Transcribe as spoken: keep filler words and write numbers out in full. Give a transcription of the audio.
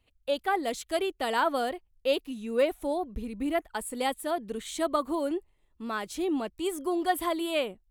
एका लष्करी तळावर एक यू.एफ.ओ. भिरभिरत असल्याचं दृश्य बघून माझी मतीच गुंग झालीये.